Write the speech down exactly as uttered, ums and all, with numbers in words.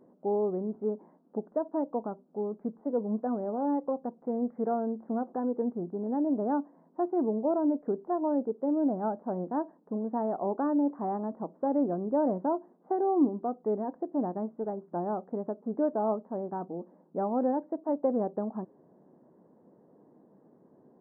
왠지 복잡할 것 같고 규칙을 몽땅 외워야 할 것 같은 그런 중압감이 좀 들기는 하는데요. 사실 몽골어는 교차어이기 때문에요. 저희가 동사의 어간의 다양한 접사를 연결해서 새로운 문법들을 학습해 나갈 수가 있어요. 그래서 비교적 저희가 뭐 영어를 학습할 때 배웠던 관